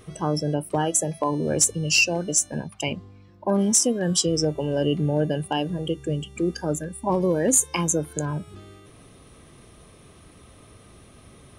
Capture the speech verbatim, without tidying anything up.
thousands of likes and followers in a short span of time. On Instagram, she has accumulated more than five hundred twenty-two thousand followers as of now.